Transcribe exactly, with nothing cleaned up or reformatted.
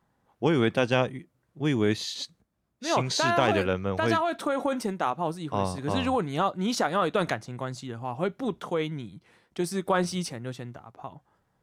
我以为大家，我以为新世代的人们会，大家会推婚前打炮是一回事，哦、可是如果你要你想要一段感情关系的话，会不推你就是关系前就先打炮。